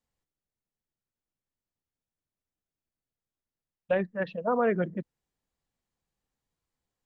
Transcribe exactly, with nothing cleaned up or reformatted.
Live flash है ना हमारे घर के।